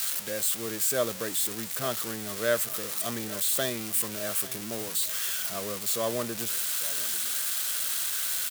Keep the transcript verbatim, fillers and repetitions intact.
That's what it celebrates, the reconquering of Africa, I mean of Spain from the African Moors, however. So I wanted to just